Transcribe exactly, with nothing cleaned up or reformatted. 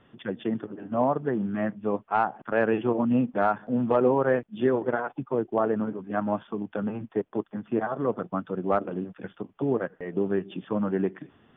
cioè il centro del nord in mezzo a tre regioni, ha un valore geografico il quale noi dobbiamo assolutamente potenziarlo per quanto riguarda le infrastrutture, dove ci sono delle